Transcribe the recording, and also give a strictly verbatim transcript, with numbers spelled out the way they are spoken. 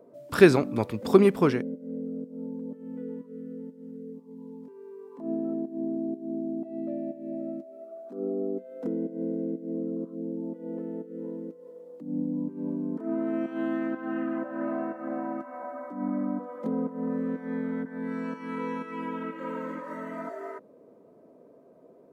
présent dans ton premier projet.